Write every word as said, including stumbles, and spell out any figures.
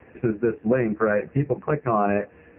This is this link, right? People click on it,